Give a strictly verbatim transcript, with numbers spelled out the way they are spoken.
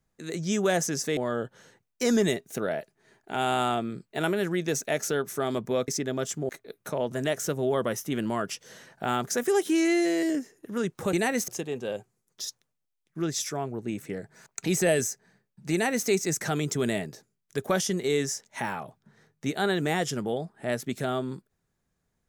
the U S is facing a more imminent threat. Um, and I'm going to read this excerpt from a book I see much more called The Next Civil War by Stephen March, because um, I feel like he really put the United States into just really strong relief here. He says, "The United States is coming to an end. The question is how. The unimaginable has become